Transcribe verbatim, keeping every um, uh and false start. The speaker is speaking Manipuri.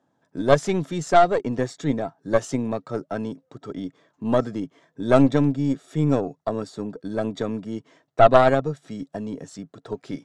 ꯂꯁꯤꯡ ꯐꯤ ꯁꯥꯕ ꯏꯟꯗꯁꯇ꯭ꯔꯤꯅ ꯂꯁꯤꯡ ꯃꯈꯜ ꯑꯅꯤ ꯄꯨꯊꯣꯛꯏ, ꯃꯗꯨꯗꯤ ꯂꯪꯖꯝꯒꯤ ꯐꯤꯉꯧ ꯑꯃꯁꯨꯡ ꯂꯪꯖꯝꯒꯤ ꯇꯕꯥꯔꯕ ꯐꯤ ꯑꯅꯤ ꯑꯁꯤ ꯄꯨꯊꯣꯛꯈꯤ꯫